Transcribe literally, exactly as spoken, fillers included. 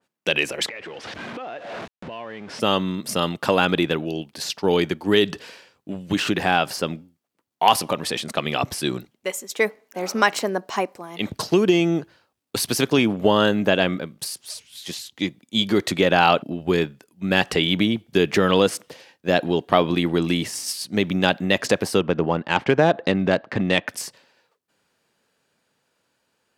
that is our schedules. But barring some some calamity that will destroy the grid, we should have some awesome conversations coming up soon. This is true. There's much in the pipeline, including specifically one that I'm just eager to get out with Matt Taibbi, the journalist, that will probably release maybe not next episode, but the one after that, and that connects